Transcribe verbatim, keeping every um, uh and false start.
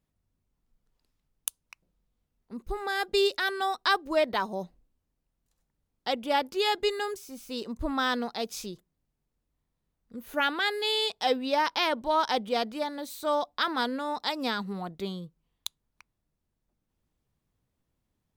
Mpoma bi ano abue da hɔ. Aduadeɛ binom sisi mpoma no akyi. Mframa ne awia rebɔ aduadeɛ no so ama no anya ahoɔden.